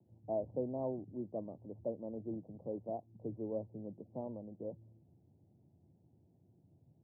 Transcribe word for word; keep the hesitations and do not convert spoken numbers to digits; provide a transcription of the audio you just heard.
Uh, so now we've done that for the state manager, you can close that because you're working with the sound manager.